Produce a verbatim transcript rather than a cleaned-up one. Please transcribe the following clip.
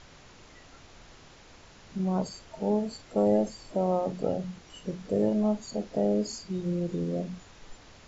Московская сага, четырнадцатая серия.